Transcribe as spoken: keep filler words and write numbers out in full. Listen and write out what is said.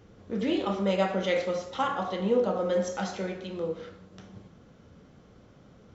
Reviewing of mega projects was part of the new government's austerity move